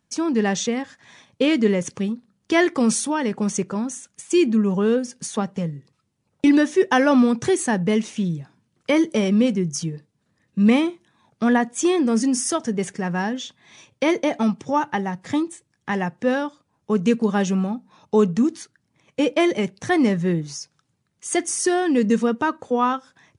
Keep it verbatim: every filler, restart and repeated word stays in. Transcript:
de la chair et de l'esprit, quelles qu'en soient les conséquences, si douloureuses soient-elles. Il me fut alors montré sa belle-fille. Elle est aimée de Dieu, mais on la tient dans une sorte d'esclavage. Elle est en proie à la crainte, à la peur, au découragement, au doute, et elle est très nerveuse. Cette sœur ne devrait pas croire